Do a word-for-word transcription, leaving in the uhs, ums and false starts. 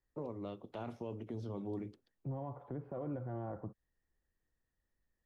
ولا كنت عارفه قبل كنز مدبولي؟ ما ما كنت لسه اقول لك، انا كنت